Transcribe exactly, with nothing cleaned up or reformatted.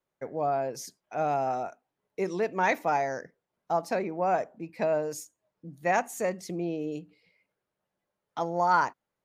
it was, uh, it lit my fire. I'll tell you what, because that said to me a lot